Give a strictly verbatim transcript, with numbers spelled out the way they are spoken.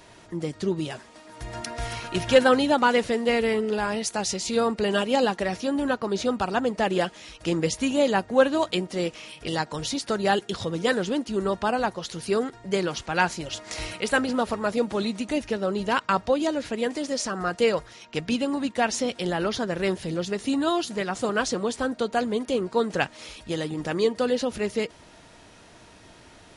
de Trubia. Izquierda Unida va a defender en la, esta sesión plenaria la creación de una comisión parlamentaria que investigue el acuerdo entre la Consistorial y Jovellanos veintiuno para la construcción de los palacios. Esta misma formación política, Izquierda Unida, apoya a los feriantes de San Mateo, que piden ubicarse en la losa de Renfe. Los vecinos de la zona se muestran totalmente en contra y el ayuntamiento les ofrece